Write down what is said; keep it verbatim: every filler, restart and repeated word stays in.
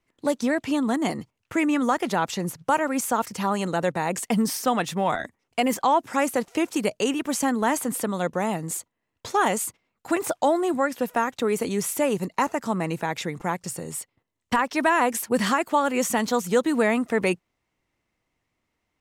Like European linen, premium luggage options, buttery soft Italian leather bags, and so much more. And is all priced at fifty to eighty percent less than similar brands. Plus, Quince only works with factories that use safe and ethical manufacturing practices. Pack your bags with high-quality essentials you'll be wearing for vacation.